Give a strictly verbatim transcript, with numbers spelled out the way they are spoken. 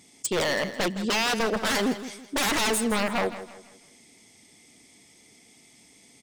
here. Like, you're the one that has more hope.